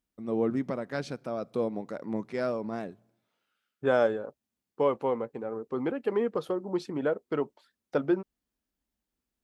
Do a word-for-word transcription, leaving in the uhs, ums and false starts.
Cuando volví para acá ya estaba todo moca- moqueado mal. Ya, ya. Puedo, puedo imaginarme. Pues mira que a mí me pasó algo muy similar, pero tal vez